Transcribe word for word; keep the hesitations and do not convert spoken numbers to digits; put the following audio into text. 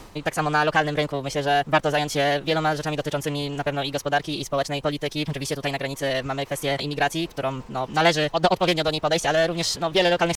I tak samo na lokalnym rynku myślę, że warto zająć się wieloma rzeczami dotyczącymi na pewno i gospodarki, i społecznej polityki. Oczywiście tutaj na granicy mamy kwestię imigracji, którą no, należy od, odpowiednio do niej podejść, ale również no, wiele lokalnych